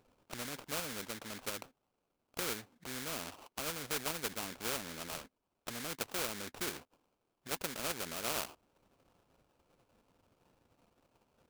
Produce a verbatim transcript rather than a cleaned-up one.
And the next morning the gentleman said, "Sir, you know, I only heard one of the giants roaring in the night, and the night before only two. Wasn't one of them at all."